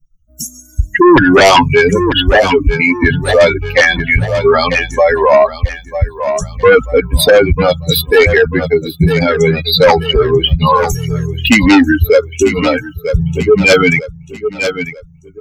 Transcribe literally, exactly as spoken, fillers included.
Surrounded, surrounded, by the canyon, surrounded by rock. But I decided not to stay here because it didn't have any cell service nor T V reception. I didn't have any, I didn't have any.